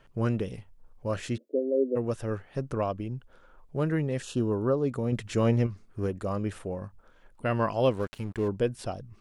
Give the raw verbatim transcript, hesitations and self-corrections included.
One day, while she still lay there with her head throbbing, wondering if she were really going to join him who had gone before, Grandma Oliver came to her bedside.